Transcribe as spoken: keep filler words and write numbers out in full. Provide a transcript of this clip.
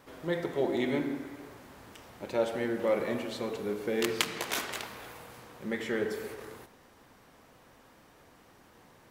Make the pole even. Attach maybe about an inch or so to the face. And make sure it's